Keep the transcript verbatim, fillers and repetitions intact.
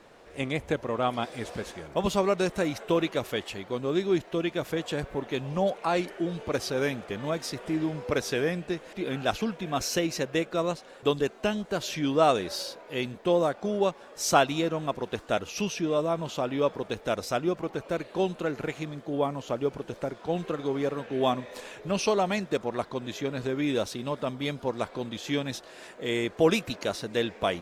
en este programa especial. Vamos a hablar de esta histórica fecha, y cuando digo histórica fecha es porque no hay un precedente, no ha existido un precedente en las últimas seis décadas donde tantas ciudades en toda Cuba salieron a protestar. Su ciudadano salió a protestar, salió a protestar contra el régimen cubano, salió a protestar contra el gobierno cubano, no solamente por las condiciones de vida, sino también por las condiciones eh, políticas del país.